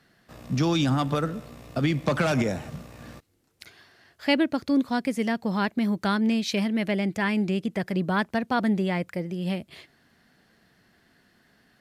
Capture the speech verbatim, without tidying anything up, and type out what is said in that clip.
जो यहाँ पर अभी पकड़ा गया है। खैबर पख्तूनख्वा के ज़िला कोहाट में हुकाम ने शहर में वैलेंटाइन डे की तकरीबात पर पाबंदी आयद कर दी है।